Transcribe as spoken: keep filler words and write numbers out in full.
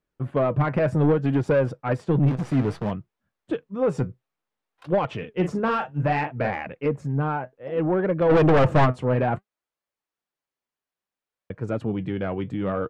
uh, Podcast in the Woods who just says, I still need to see this one. Just, listen, watch it. It's not that bad. It's not. We're going to go into our thoughts right after, because that's what we do now. We do our